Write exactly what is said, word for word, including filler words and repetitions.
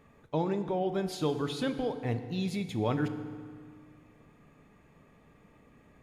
Owning gold and silver, simple and easy to understand.